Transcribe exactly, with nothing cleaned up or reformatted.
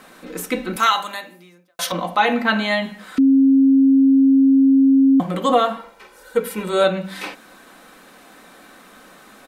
Es gibt ein paar Abonnenten, die sind ja schon auf beiden Kanälen noch mit rüber hüpfen würden.